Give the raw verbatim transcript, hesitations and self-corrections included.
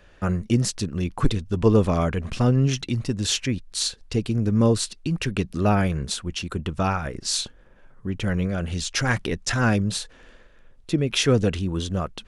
and instantly quitted the boulevard and plunged into the streets, taking the most intricate lines which he could devise, returning on his track at times to make sure that he was not